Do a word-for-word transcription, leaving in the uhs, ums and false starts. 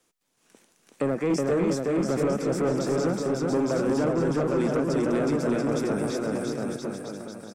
En aquells temps, temps de flota francesa, bombardejar algunes localitats italianes.